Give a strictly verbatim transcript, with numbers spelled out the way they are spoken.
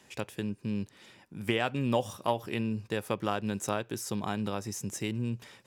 stattfinden werden, noch auch in der verbleibenden Zeit bis zum einunddreißigsten zehnten